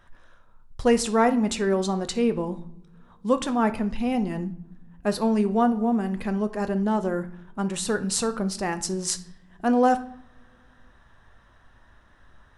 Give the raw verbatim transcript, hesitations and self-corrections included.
placed writing materials on the table, looked at my companion, as only one woman can look at another under certain circumstances, and left